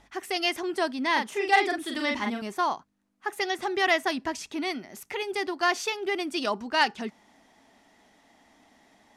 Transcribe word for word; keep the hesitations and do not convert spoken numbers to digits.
학생의 성적이나 출결 점수 등을 반영해서 학생을 선별해서 입학시키는 스크린 제도가 시행되는지 여부가 결